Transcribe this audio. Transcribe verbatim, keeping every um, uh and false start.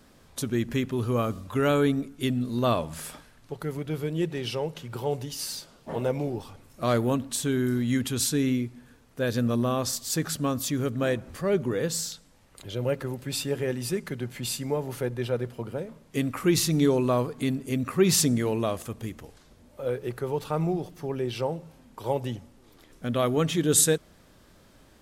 To be people who are growing in love. Pour que vous deveniez des gens qui grandissent en amour. I want to you to see that in the last six months you have made progress. J'aimerais que vous puissiez réaliser que depuis six mois vous faites déjà des progrès. Increasing your love in increasing your love for people. Euh, et que votre amour pour les gens grandit. And I want you to set